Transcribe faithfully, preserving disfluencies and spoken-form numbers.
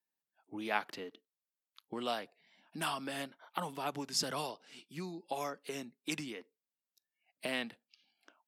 reacted. We're like, nah, man, I don't vibe with this at all. You are an idiot. And